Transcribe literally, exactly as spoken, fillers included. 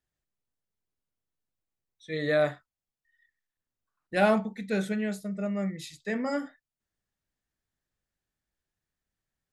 Sí, ya, ya un poquito de sueño está entrando en mi sistema.